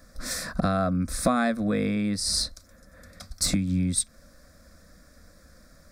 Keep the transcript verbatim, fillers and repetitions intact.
Um, five ways to use